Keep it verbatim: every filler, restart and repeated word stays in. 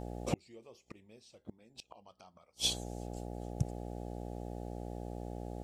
Fusió dels primers segments hometàmers.